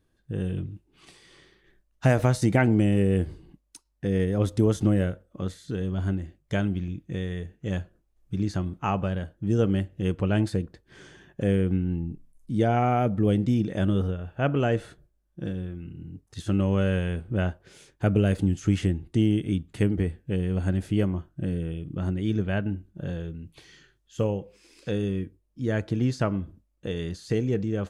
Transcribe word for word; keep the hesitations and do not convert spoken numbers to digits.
øh, har jeg faktisk i gang med, øh, også, det er også noget, jeg også, øh, hvad han gerne vil, øh, ja, vil ligesom arbejde videre med øh, på lang sigt. Øh, jeg blev en del af noget, der hedder Herbalife. Øh, det er sådan noget, øh, hvad Herbalife Nutrition, det er et kæmpe, øh, hvad han er firma, øh, hvad han er hele verden. Øh, så øh, jeg kan ligesom øh, sælge de der